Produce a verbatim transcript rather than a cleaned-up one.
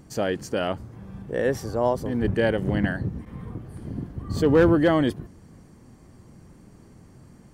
sites though. Yeah, this is awesome. In the dead of winter. So where we're going is